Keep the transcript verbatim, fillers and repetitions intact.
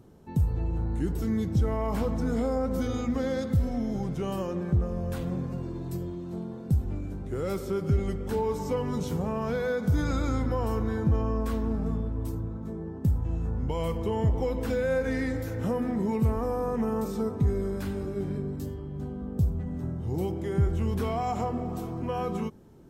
कितनी चाहत है दिल में तू जानना, कैसे दिल को समझाए दिल मानना। बातों को तेरी हम भुला ना सके, होके जुदा हम ना जुदा।